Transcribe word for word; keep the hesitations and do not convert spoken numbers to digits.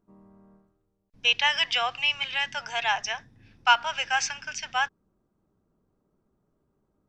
बेटा अगर जॉब नहीं मिल रहा है तो घर आ जा। पापा विकास अंकल से बात